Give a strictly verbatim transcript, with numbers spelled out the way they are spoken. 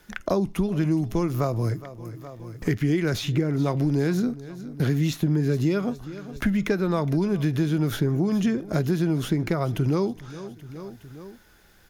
autour de Léopold Fabre. Et puis la cigale narbounaise, reviste mesadière, publicada à Narbonne de mille neuf cent vingt à mille neuf cent quarante-neuf,